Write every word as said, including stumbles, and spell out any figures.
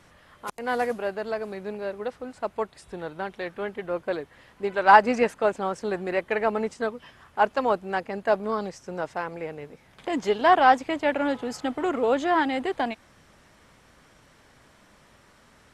ఆయన అలాగే బ్రదర్ లాగా మిథున్ గారు కూడా ఫుల్ సపోర్ట్ ఇస్తున్నారు, దాంట్లో ఎటువంటి డోకా లేదు. దీంట్లో రాజీ చేసుకోవాల్సిన అవసరం లేదు. మీరు ఎక్కడ గమనించినా కూడా అర్థమవుతుంది నాకు ఎంత అభిమానిస్తుంది ఆ ఫ్యామిలీ అనేది. అంటే జిల్లా రాజకీయ చట్టంలో చూసినప్పుడు రోజా అనేది తన